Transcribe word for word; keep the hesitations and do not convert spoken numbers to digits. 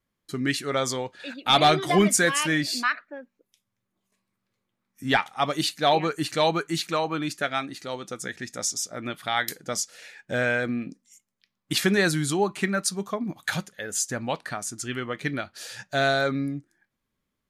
für mich oder so. Ich aber grundsätzlich sagen, macht es ja, aber ich glaube, ja. ich glaube, ich glaube nicht daran. Ich glaube tatsächlich, das ist eine Frage, dass ähm, ich finde ja sowieso, Kinder zu bekommen. Oh Gott, ey, das ist der Modcast, jetzt reden wir über Kinder. Ähm,